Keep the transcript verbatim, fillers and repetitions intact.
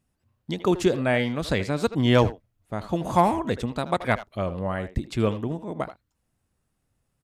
Những câu chuyện này nó xảy ra rất nhiều và không khó để chúng ta bắt gặp ở ngoài thị trường, đúng không các bạn?